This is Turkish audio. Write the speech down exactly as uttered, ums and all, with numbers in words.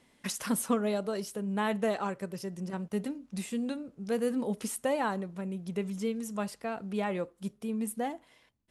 Baştan sonra ya da işte nerede arkadaş edineceğim dedim. Düşündüm ve dedim ofiste, yani hani gidebileceğimiz başka bir yer yok. Gittiğimizde